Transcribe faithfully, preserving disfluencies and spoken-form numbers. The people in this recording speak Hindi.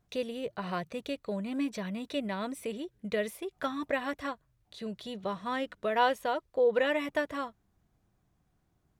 के लिए अहाते के कोने में जाने के नाम से ही डर से कांप रहा था, क्योंकि वहाँ एक बड़ा सा कोबरा रहता था।